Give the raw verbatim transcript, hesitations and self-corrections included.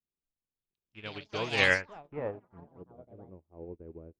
You know, we'd go there. Yeah, I don't know how old I was.